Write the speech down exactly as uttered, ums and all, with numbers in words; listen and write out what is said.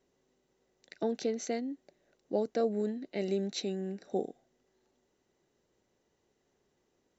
Ong Keng Sen Walter Woon and Lim Cheng Hoe